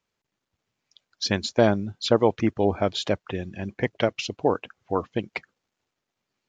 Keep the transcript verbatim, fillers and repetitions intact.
Since then, several people have stepped in and picked up support for Fink.